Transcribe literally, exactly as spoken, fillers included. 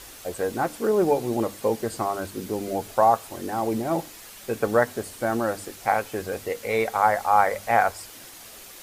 I said, and that's really what we want to focus on as we go more proximally. Now we know that the rectus femoris attaches at the A I I S,